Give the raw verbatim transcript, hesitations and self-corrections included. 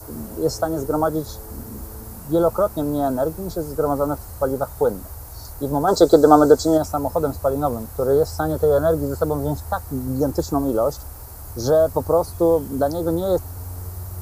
jest w stanie zgromadzić wielokrotnie mniej energii niż jest zgromadzone w paliwach płynnych. I w momencie, kiedy mamy do czynienia z samochodem spalinowym, który jest w stanie tej energii ze sobą wziąć tak gigantyczną ilość, że po prostu dla niego nie jest